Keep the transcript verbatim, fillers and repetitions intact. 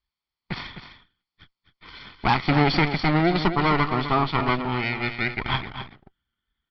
Ah, que me, que se me viene esa palabra cuando estábamos hablando de, de Facebook. Ah,